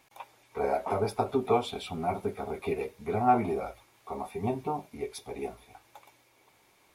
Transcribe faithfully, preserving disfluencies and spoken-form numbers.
Redactar estatutos es un arte que requiere gran habilidad, conocimiento y experiencia.